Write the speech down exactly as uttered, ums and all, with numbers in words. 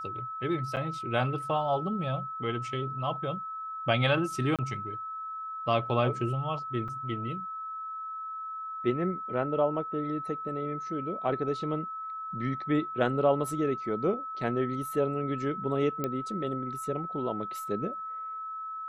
tabii. Ne bileyim sen hiç render falan aldın mı ya? Böyle bir şey ne yapıyorsun? Ben genelde siliyorum çünkü. Daha kolay bir Abi, çözüm var bil- bildiğin. benim render almakla ilgili tek deneyimim şuydu. Arkadaşımın büyük bir render alması gerekiyordu. Kendi bilgisayarının gücü buna yetmediği için benim bilgisayarımı kullanmak istedi.